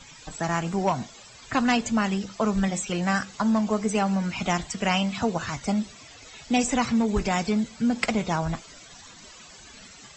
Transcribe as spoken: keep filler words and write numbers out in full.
أزراربوهم كم نايت مالي أروب ملسيلنا أمن قوغزياو من محدار تقراين حوحاتن نايسراح مودادن مكدداونا